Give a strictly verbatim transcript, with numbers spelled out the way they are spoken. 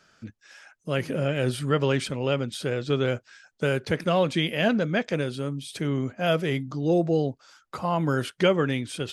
like uh, as Revelation eleven says, or the, the technology and the mechanisms to have a global commerce governing system.